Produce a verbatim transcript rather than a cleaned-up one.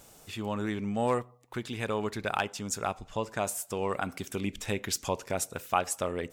If you want to do even more, quickly head over to the iTunes or Apple Podcast Store and give the Leap Takers podcast a five-star rating.